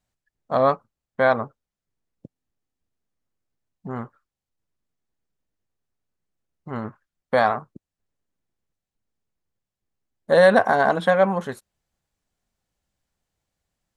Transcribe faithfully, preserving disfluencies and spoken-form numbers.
اه فعلا. مم. مم. فعلا. آه لا، انا شغال مرشد